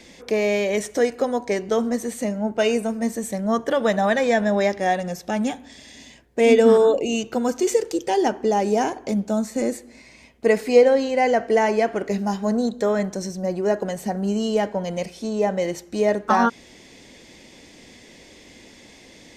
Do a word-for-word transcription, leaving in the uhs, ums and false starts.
que estoy como que dos meses en un país, dos meses en otro. Bueno, ahora ya me voy a quedar en España, pero Ujú. y como estoy cerquita a la playa, entonces prefiero ir a la playa porque es más bonito, entonces me ayuda a comenzar mi día con energía, me despierta. Ah,